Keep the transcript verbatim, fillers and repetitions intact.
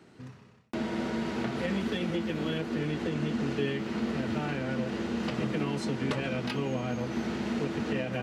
Anything he can lift, anything he can dig at high idle, he can also do that at low idle with the cat.